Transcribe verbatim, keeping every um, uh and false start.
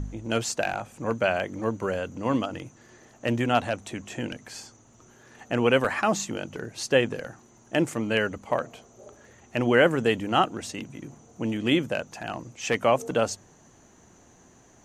no staff, nor bag, nor bread, nor money, and do not have two tunics. And whatever house you enter, stay there, and from there depart. And wherever they do not receive you, when you leave that town, shake off the dust